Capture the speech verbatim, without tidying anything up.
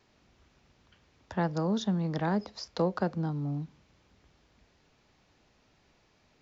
продолжим играть в сто к одному